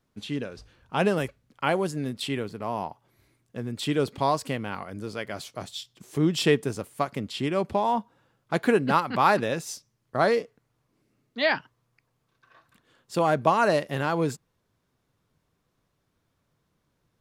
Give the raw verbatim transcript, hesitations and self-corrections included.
Cheetos. I didn't like, I wasn't into Cheetos at all. And then Cheetos Paws came out and there's like a, a food shaped as a fucking Cheeto paw. I could have not buy this, right? Yeah. So I bought it and I was